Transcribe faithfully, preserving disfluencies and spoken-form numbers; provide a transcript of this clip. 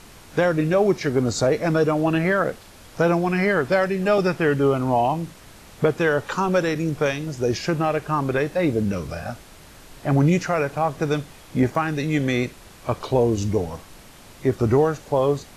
They already know what you're going to say, and they don't want to hear it. They don't want to hear it. They already know that they're doing wrong, but they're accommodating things they should not accommodate. They even know that. And when you try to talk to them, you find that you meet a closed door. If the door is closed,